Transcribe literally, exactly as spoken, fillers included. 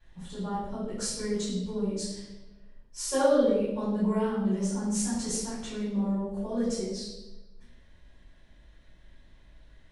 after by public-spirited boys, solely on the ground of his unsatisfactory moral qualities.